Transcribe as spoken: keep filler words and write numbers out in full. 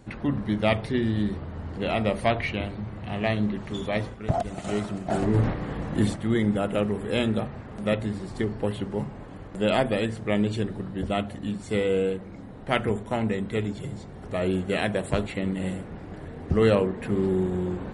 It could be that uh, the other faction aligned to Vice President Joyce Mukuru is doing that out of anger. That is still possible. The other explanation could be that it's a part of counterintelligence by the other faction uh, loyal to